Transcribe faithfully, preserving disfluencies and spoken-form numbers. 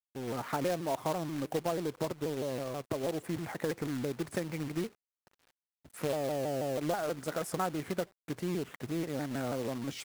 وحاليا مؤخرا كوبايلوت برضه طوروا فيه من حكايه الديب ثينكينج دي. فلا الذكاء الصناعي بيفيدك كتير كتير يعني، مش